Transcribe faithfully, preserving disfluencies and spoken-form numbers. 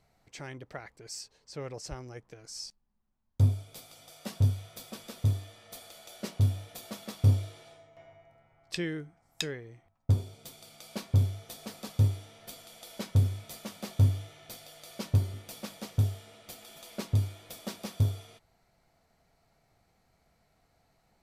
trying to practice. So it'll sound like this. Two, three.